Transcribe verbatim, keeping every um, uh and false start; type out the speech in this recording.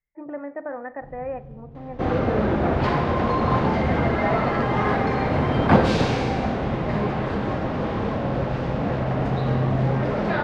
Simplemente para una cartera y aquí mucha gente dice